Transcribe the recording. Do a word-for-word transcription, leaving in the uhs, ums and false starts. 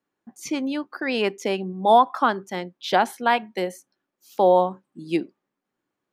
continue creating more content just like this for you.